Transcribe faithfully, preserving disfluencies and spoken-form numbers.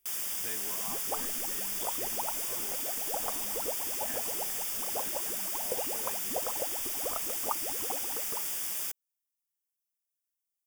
they were operating in city coast from the capital of Western Australia.